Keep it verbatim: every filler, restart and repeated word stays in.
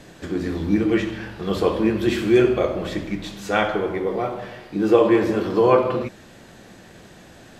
As coisas evoluíram, mas na nossa altura íamos a chover, pá, com uns saquitos de saca, aqui para lá, e das aldeias em redor, tudo.